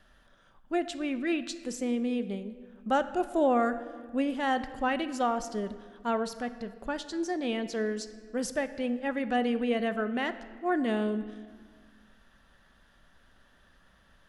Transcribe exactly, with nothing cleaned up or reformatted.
which we reached the same evening, but before we had quite exhausted our respective questions and answers respecting everybody we had ever met or known